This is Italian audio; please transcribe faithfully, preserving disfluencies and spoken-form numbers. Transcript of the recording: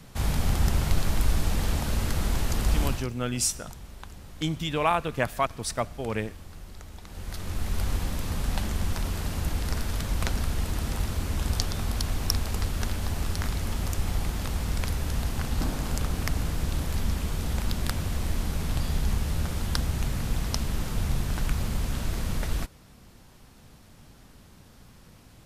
Ultimo giornalista intitolato che ha fatto scalpore.